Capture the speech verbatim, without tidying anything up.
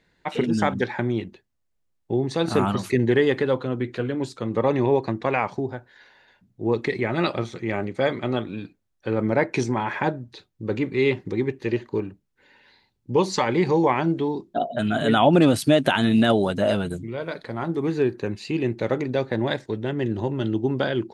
فارس عبد فيلم. الحميد. ومسلسل في اعرف. اسكندريه كده، وكانوا بيتكلموا اسكندراني، وهو كان طالع اخوها. وك... يعني انا أص- يعني فاهم انا ال- لما اركز مع حد بجيب ايه، بجيب التاريخ كله. بص عليه، هو عنده انا انا عمري ما سمعت عن النوة ده ابدا. لا لا، كان عنده بذر التمثيل. انت الراجل ده كان واقف قدام ان هم النجوم بقى